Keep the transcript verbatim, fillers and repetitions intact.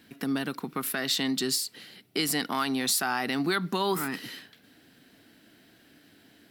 The medical profession just isn't on your side. And we're both... Right.